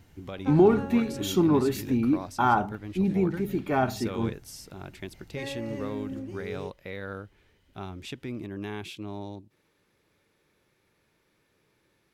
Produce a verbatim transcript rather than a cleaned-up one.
Molti sono restii ad identificarsi con so uh, transportation, road, rail, air, um, shipping, international.